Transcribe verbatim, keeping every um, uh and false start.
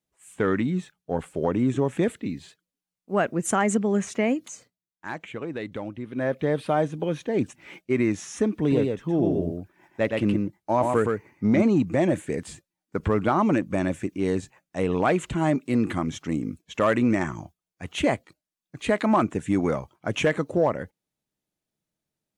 thirties or forties or fifties. What, with sizable estates? Actually, they don't even have to have sizable estates. It is simply a, a tool that, that can, can offer many benefits. The predominant benefit is a lifetime income stream starting now. A check, a check a month, if you will, a check a quarter.